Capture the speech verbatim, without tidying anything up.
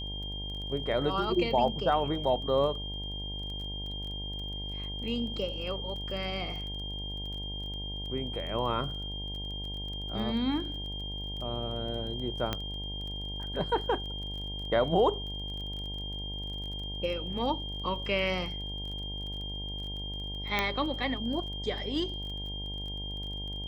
Viên kẹo lên chút viên bột, sao mà viên bột được? Viên kẹo, ok. Viên kẹo hả? À, ừ. Ờ, gì ta? Kẹo mút. Kẹo mút, ok. À, có một cái nữa, mút chỉ.